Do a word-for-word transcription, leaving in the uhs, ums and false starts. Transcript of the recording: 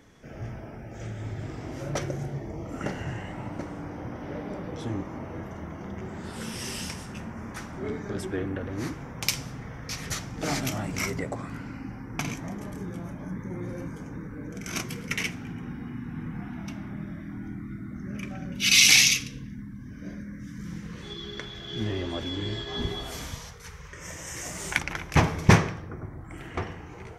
बस बेरिंग डालेंगे। ये देखो ये हमारी